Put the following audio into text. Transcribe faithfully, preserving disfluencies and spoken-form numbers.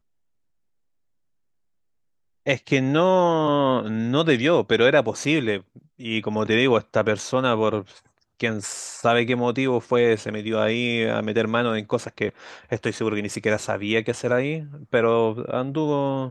Es que no, no debió, pero era posible. Y como te digo, esta persona, por quién sabe qué motivo fue, se metió ahí a meter mano en cosas que estoy seguro que ni siquiera sabía qué hacer ahí, pero anduvo.